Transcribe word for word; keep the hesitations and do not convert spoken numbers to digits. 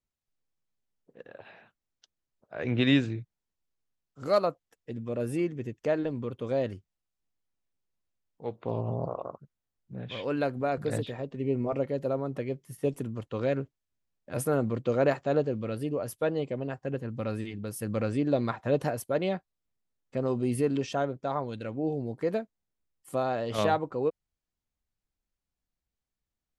انجليزي. غلط. البرازيل بتتكلم برتغالي. اوبا. ماشي. واقول لك بقى قصه ماشي. الحته دي بالمره كده طالما انت جبت سيره البرتغال. اصلا البرتغال احتلت البرازيل واسبانيا كمان احتلت البرازيل، بس البرازيل لما احتلتها اسبانيا كانوا بيذلوا الشعب بتاعهم ويضربوهم وكده، اه. فالشعب قوي